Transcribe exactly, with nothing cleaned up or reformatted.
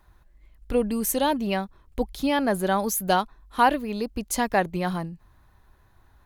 ਪ੍ਰੋਡੀਊਸਰਾਂ ਦੀਆਂ ਭੁੱਖੀਆਂ ਨਜ਼ਰਾਂ ਉਸ ਦਾ ਹਰ ਵੇਲੇ ਪਿੱਛਾ ਕਰਦੀਆਂ ਹਨ.